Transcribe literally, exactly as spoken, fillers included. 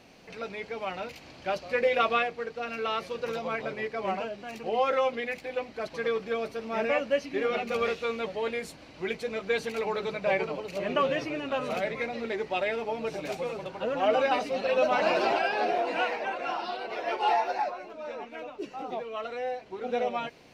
നീക്കമാണ് കസ്റ്റഡിയിൽ അപായപ്പെടുത്താനുള്ള ആസൂത്രിതമായിട്ടുള്ള നീക്കമാണ്. ഓരോ മിനിറ്റിലും കസ്റ്റഡി ഉദ്യോഗസ്ഥന്മാരെ തിരുവനന്തപുരത്ത് നിന്ന് പോലീസ് വിളിച്ച് നിർദ്ദേശങ്ങൾ കൊടുക്കുന്നുണ്ടായിരുന്നു. സഹകരിക്കണമെന്നില്ല, ഇത് പറയാതെ പോകാൻ പറ്റില്ല. വളരെ ആസൂത്രിതമായിട്ടുള്ള ഇത് വളരെ ഗുരുതരമായി